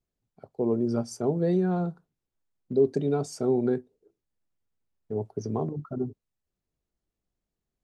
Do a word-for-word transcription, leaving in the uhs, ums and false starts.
A colonização vem a doutrinação, né? É uma coisa maluca, né?